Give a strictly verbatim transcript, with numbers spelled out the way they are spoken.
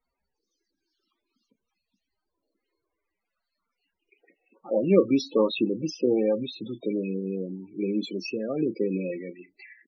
Allora, io ho visto, sì, le ho viste, ho visto tutte le, le isole, sia eoliche che le Egadi.